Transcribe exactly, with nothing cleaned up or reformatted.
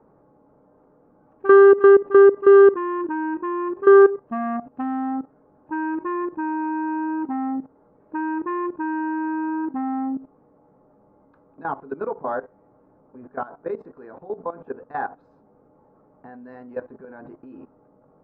Now, for the middle part, we've got basically a whole bunch of F's, and then you have to go down to E.